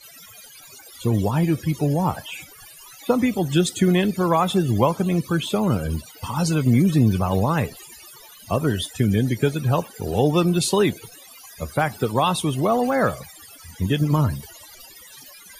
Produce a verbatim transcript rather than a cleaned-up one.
So why do people watch? Some people just tune in for Ross's welcoming persona and positive musings about life. Others tuned in because it helped lull them to sleep, a fact that Ross was well aware of and didn't mind.